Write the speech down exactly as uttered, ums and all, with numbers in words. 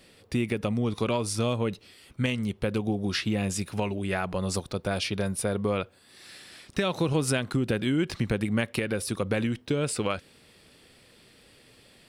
téged a múltkor azzal, hogy mennyi pedagógus hiányzik valójában az oktatási rendszerből. Te akkor hozzánk küldted őt, mi pedig megkérdeztük a belügytől, szóval